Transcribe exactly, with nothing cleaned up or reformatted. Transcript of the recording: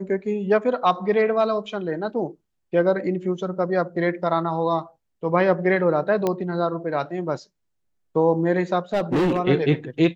क्योंकि या फिर अपग्रेड वाला ऑप्शन लेना तू, कि अगर इन फ्यूचर कभी अपग्रेड कराना होगा तो भाई अपग्रेड हो जाता है, दो तीन हजार रुपये जाते हैं बस। तो मेरे हिसाब से अपग्रेड नहीं, वाला ले एक, लेते एक,